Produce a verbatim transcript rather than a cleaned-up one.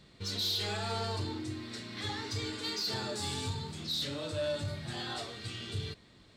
To show how deep is your love, how deep